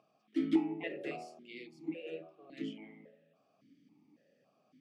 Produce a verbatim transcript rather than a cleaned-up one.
And this gives me pleasure.